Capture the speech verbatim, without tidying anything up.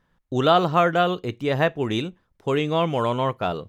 ওলাল হাড়ডাল এতিয়াহে পৰিল ফৰিঙৰ মৰণৰ কাল